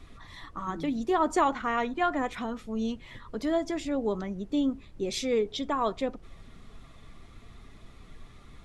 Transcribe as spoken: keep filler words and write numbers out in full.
啊，就嗯。一定要叫他呀，一定要给他传福音。我觉得就是我们一定也是知道这